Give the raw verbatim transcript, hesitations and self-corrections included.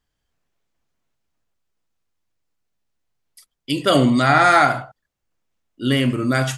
Então, na. Lembro, na, tipo,